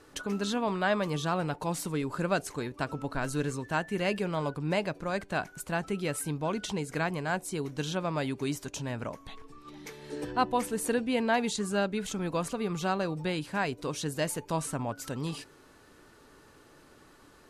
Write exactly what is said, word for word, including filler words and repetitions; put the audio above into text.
Kom državom najmanje žale na Kosovo i u Hrvatskoj, tako pokazuju rezultati regionalnog megaprojekta Strategija simbolične izgradnje nacije u državama jugoistočne Evrope. A posle Srbije najviše za bivšom Jugoslavijom žale u B i H i to šezdeset osam posto njih.